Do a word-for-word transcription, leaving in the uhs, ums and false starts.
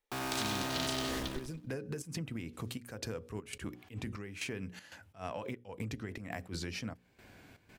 There isn't, there doesn't seem to be a cookie cutter approach to integration uh, or, or integrating an acquisition.